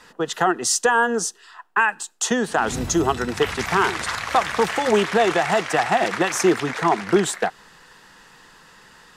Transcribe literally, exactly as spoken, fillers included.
which currently stands at two thousand two hundred and fifty pounds. But before we play the head-to-head, let's see if we can't boost that.